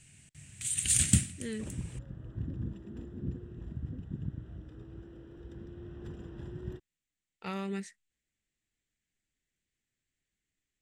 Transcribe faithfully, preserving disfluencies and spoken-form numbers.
امم اه مثلا.